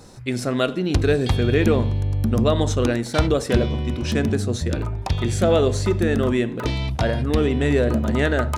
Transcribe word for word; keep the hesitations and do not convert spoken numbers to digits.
En San Martín y tres de febrero nos vamos organizando hacia la Constituyente Social. El sábado siete de noviembre, a las nueve y media de la mañana,